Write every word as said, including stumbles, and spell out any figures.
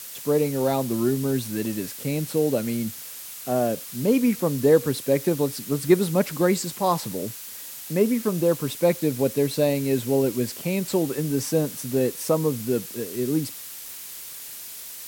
spreading around the rumors that it is canceled. I mean, uh, maybe from their perspective, let's let's give as much grace as possible. Maybe from their perspective, what they're saying is, well, it was canceled in the sense that some of the, at least